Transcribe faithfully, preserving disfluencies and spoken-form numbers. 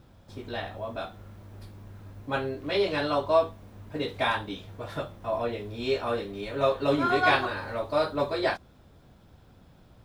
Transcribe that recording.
คิดแหละว่าแบบมันไม่อย่างนั้นเราก็เผด็จการดิว่าเอาเอาอย่างนี้เอาอย่างนี้เราเราอยู่ด้วยกันอ่ะเราก็เราก็อยาก